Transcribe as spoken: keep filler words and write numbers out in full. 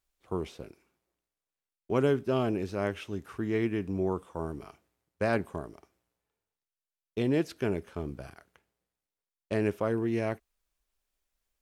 person. What I've done is actually created more karma, bad karma, and it's going to come back. And if I react